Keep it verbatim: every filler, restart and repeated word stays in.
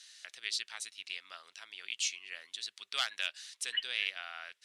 呃，特别是帕斯提联盟，他们有一群人就是不断的针对呃